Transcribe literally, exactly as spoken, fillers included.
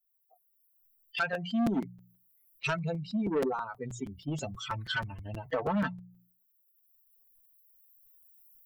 ทั้งทั้งที่ทั้งทั้งที่เวลาเป็นสิ่งที่สำคัญขนาดนั้นนะแต่ว่า